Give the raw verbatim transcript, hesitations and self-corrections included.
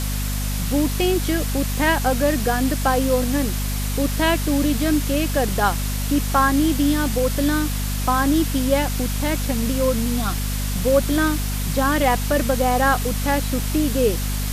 बूह्टें च उत्थै अगर गंद पाई ओड़ङन उत्थै टूरिजम केह् करदा कि पानी दियां बोतलां पानी पियै उत्थै छंडी ओड़नियां बोतलां जां रैपर बगैरा उत्थै सुट्टी गे